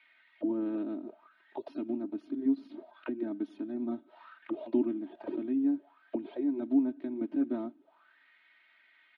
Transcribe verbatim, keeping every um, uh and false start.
وقدس أبونا باسيليوس رجع بالسلامة لحضور الاحتفالية، والحقيقة إن أبونا كان متابع